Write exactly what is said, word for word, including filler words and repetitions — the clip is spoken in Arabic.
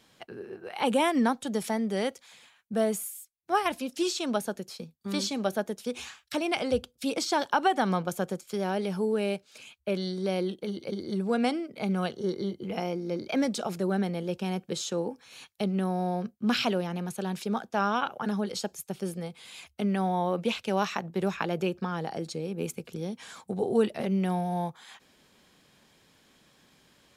again not to defend it بس ما أعرف في شيء انبسطت فيه في شيء انبسطت فيه خلينا أقول لك في أشياء أبدا ما انبسطت فيها اللي هو الwomen إنه الإيمج of the women اللي كانت بالشو إنه ما حلو يعني مثلا في مقطع وأنا هو الأشياء بتستفزني إنه بيحكي واحد بيروح على ديت معه على إل جي basically وبقول إنه